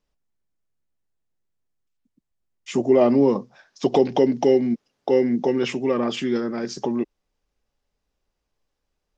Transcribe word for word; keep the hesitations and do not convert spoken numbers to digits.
Chocolat noir. C'est comme, comme, comme, comme, comme les chocolats naturels, c'est comme le